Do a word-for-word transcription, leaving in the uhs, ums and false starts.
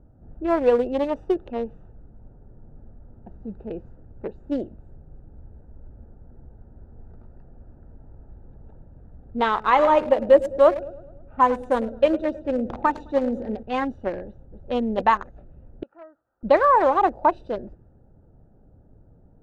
You're really eating a suitcase. A suitcase for seeds. Now, I like that this book has some interesting questions and answers in the back, because there are a lot of questions